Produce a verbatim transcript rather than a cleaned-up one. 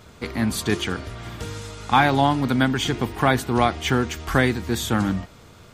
and Stitcher. I, along with the membership of Christ the Rock Church, pray that this sermon